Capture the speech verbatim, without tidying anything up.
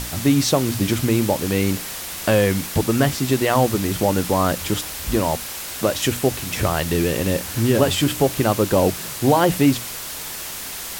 And these songs, they just mean what they mean. Um, but the message of the album is one of like, just, you know, let's just fucking try and do it, innit? Yeah. Let's just fucking have a go. Life is